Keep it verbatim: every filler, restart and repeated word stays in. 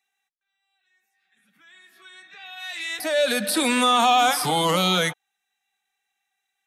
Tell it to my heart for a like